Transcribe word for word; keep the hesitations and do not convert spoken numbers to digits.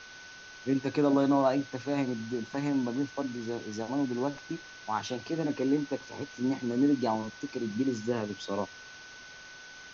انت كده الله ينور عليك، انت فاهم الد- فاهم ما بين فرق ز- زمان ودلوقتي. وعشان كده انا كلمتك في حته ان احنا نرجع ونفتكر الجيل الذهبي بصراحه.